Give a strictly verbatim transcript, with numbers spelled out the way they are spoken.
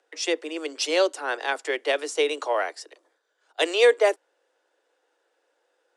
and even jail time after a devastating car accident. A near-death